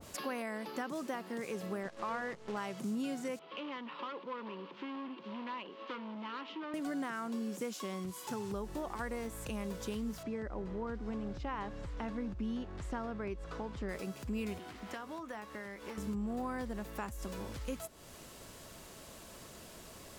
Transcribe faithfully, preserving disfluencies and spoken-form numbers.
Square Double Decker is where art, live music, and heartwarming food unite. From nationally renowned musicians to local artists and James Beard award-winning chefs, every beat celebrates culture and community. Double Decker is more than a festival. It's